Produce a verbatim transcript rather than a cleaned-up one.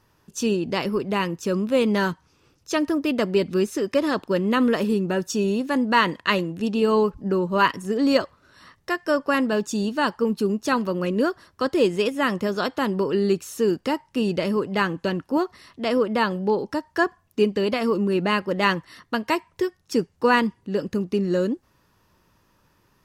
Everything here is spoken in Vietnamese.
chỉ đại hội đảng chấm vê en. Trang thông tin đặc biệt với sự kết hợp của năm loại hình báo chí, văn bản, ảnh, video, đồ họa, dữ liệu. Các cơ quan báo chí và công chúng trong và ngoài nước có thể dễ dàng theo dõi toàn bộ lịch sử các kỳ đại hội đảng toàn quốc, đại hội đảng bộ các cấp, tiến tới đại hội mười ba của Đảng bằng cách thức trực quan, lượng thông tin lớn.